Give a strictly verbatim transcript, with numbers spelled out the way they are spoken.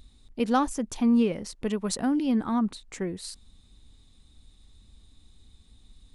It lasted ten years, but it was only an armed truce.